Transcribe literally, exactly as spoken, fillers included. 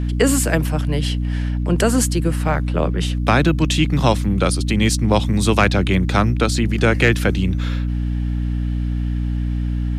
Ist es einfach nicht. Und das ist die Gefahr, glaube ich. Beide Boutiquen hoffen, dass es die nächsten Wochen so weitergehen kann, dass sie wieder Geld verdienen.